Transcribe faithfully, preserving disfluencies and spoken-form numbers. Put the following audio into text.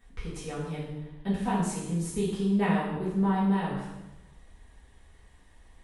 pity on him, and fancied him speaking now with my mouth.